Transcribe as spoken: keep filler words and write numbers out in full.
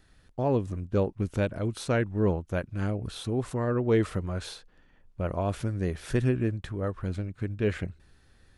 All of them dealt with that outside world that now was so far away from us, but often they fitted into our present condition.